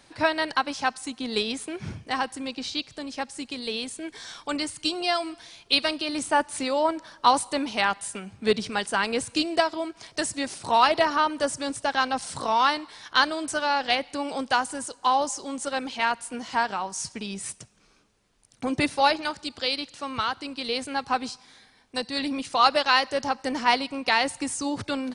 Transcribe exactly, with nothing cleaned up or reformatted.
können, aber ich habe sie gelesen. Er hat sie mir geschickt und ich habe sie gelesen. Und es ging ja um Evangelisation aus dem Herzen, würde ich mal sagen. Es ging darum, dass wir Freude haben, dass wir uns daran erfreuen, an unserer Rettung und dass es aus unserem Herzen herausfließt. Und bevor ich noch die Predigt von Martin gelesen habe, habe ich natürlich mich vorbereitet, habe den Heiligen Geist gesucht und